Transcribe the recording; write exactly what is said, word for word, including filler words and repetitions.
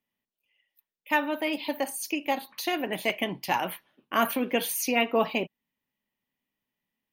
Cafodd ei haddysgu gartref yn y lle cyntaf a thrwy gyrsiau gohebydd.